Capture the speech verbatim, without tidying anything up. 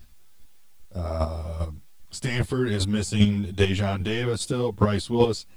Uh, Stanford is missing Dejon Davis still. Bryce Willis